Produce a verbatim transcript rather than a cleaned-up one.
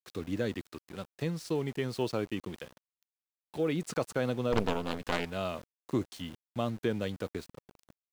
クトリダイレクトっていうなんか転送に転送されていくみたいな、これいつか使えなくなるんだろうなみたいな空気満点なインターフェースなんです。